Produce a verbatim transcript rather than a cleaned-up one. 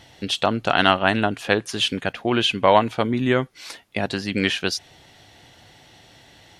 Er entstammte einer rheinland-pfälzischen katholischen Bauernfamilie, er hatte sieben Geschwister.